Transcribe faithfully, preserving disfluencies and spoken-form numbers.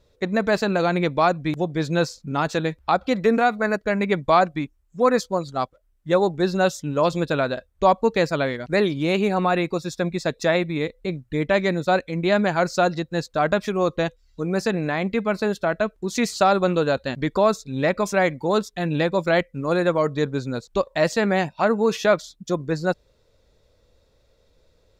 इतने पैसे लगाने के बाद भी वो बिजनेस ना चले, आपकी दिन रात मेहनत करने के बाद भी वो रिस्पॉन्स ना पाए या वो बिजनेस लॉस में चला जाए, तो आपको कैसा लगेगा? वेल well, ये ही हमारे इकोसिस्टम की सच्चाई भी है। एक डेटा के अनुसार इंडिया में हर साल जितने स्टार्टअप शुरू होते हैं उनमें से नब्बे परसेंट स्टार्टअप उसी साल बंद हो जाते हैं because lack of right goals and lack of right knowledge about their business. तो ऐसे में हर वो शख्स जो बिजनेस